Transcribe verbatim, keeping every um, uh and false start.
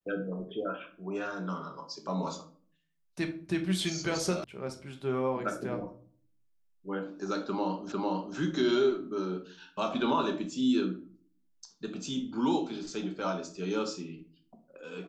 Ouais, dans le clash. Oui, ah, non, non, non, c'est pas moi ça. T'es, t'es plus une Ça, personne, ça, tu restes plus dehors, et cetera. exactement. Ouais, exactement. Justement, vu que euh, rapidement les petits, euh, les petits boulots que j'essaye de faire à l'extérieur, c'est